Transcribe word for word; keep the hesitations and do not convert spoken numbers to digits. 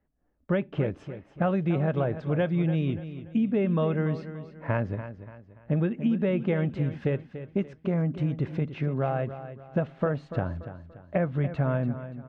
Brake kits, L E D headlights, whatever you need, eBay Motors has it. And with eBay Guaranteed Fit, it's guaranteed to fit your ride the first time, every time,